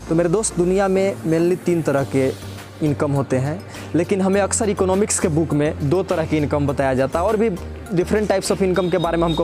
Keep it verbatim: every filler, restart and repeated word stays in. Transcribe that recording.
तो मेरे दोस्त, दुनिया में मेनली तीन तरह के इनकम होते हैं, लेकिन हमें अक्सर इकोनॉमिक्स के बुक में दो तरह की इनकम बताया जाता है, और भी डिफरेंट टाइप्स ऑफ इनकम के बारे में हमको